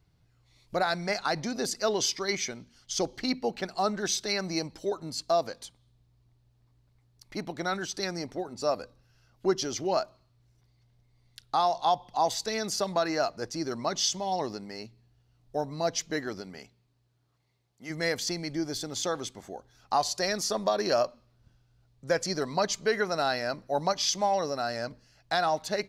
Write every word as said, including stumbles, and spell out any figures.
But I, may, I do this illustration so people can understand the importance of it. People can understand the importance of it, which is what? I'll, I'll, I'll stand somebody up that's either much smaller than me or much bigger than me. You may have seen me do this in a service before. I'll stand somebody up that's either much bigger than I am or much smaller than I am, and I'll take